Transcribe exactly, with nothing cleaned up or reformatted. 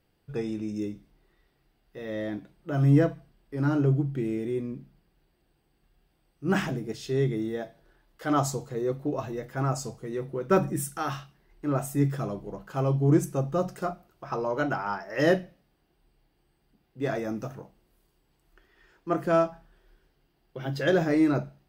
qayliyay dhalinyar inaan lagu beerin naxliga sheegaya kana sokeeya ku ah ya kana sokeeya ku dad is ah in la sii kala guro kala gurista dadka waxa looga dhacaa ceeb bi ayaan daro marka waxaan jecelahay inaad